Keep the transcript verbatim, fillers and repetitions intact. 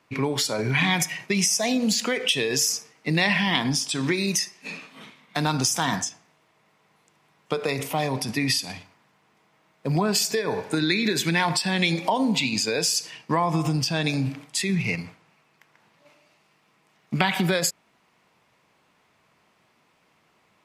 people also who had these same scriptures in their hands to read and understand, but they had failed to do so. And worse still, the leaders were now turning on Jesus rather than turning to him. Back in verse